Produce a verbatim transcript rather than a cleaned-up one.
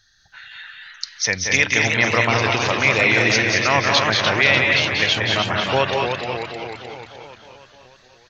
sentir que es un miembro más de tu familia. Y ellos dicen que no, que eso no está bien, que eso es una mascota.